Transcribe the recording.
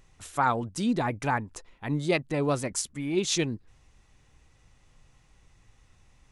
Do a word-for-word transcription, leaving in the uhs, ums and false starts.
Foul deed, I grant, and yet there was expiation.